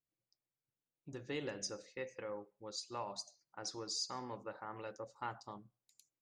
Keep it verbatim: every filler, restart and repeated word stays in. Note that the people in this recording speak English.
The village of Heathrow was lost, as was some of the hamlet of Hatton.